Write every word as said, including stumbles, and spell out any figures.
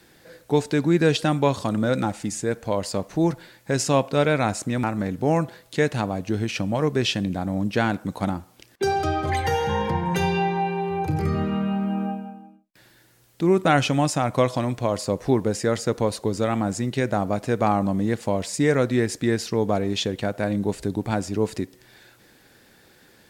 گفتگویی داشتم با خانم نفیسه پارساپور، حسابدار رسمی در ملبورن، که توجه شما رو به شنیدن اون جلب میکنم. درود بر شما سرکار خانم پارساپور. بسیار سپاسگزارم از اینکه دعوت برنامه فارسی رادیو اس بی اس رو برای شرکت در این گفتگو پذیرفتید.